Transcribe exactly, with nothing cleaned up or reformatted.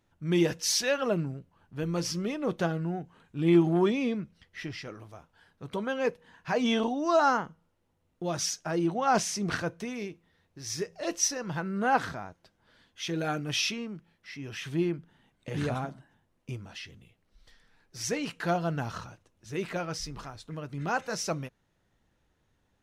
מייצר לנו ומזמין אותנו לאירועים של שלווה. זאת אומרת, האירוע, או האירוע השמחתי, זה עצם הנחת של האנשים שיושבים אחד עם השני. זה עיקר הנחת, זה עיקר השמחה. זאת אומרת, ממה אתה שמח?